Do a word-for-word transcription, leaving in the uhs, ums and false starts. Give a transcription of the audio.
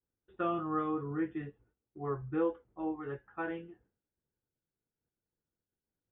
Stone road ridges were built over the cutting